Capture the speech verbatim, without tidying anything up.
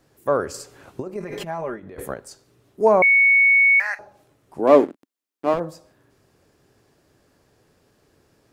First, look at the calorie difference. Whoa, gross. Carbs.